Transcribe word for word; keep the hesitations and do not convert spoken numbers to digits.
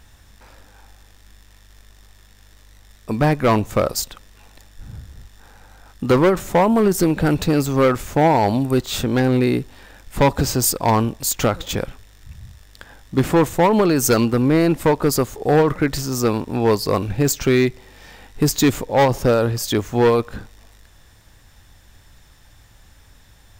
Background first. The word formalism contains the word form, which mainly focuses on structure. Before formalism, the main focus of all criticism was on history, history of author, history of work.